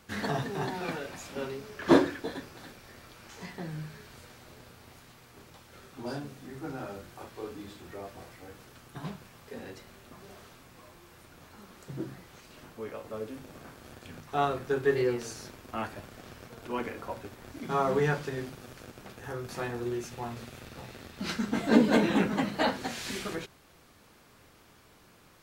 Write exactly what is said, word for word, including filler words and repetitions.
That's funny. Len, you're going to upload these to Dropbox, right? Oh, good. We uploaded? Uh, the videos. Okay. Do I get a copy? Uh, we have to have him sign a release form.